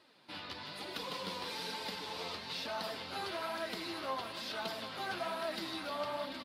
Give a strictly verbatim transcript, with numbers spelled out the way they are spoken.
Shine a light on, shine a light on.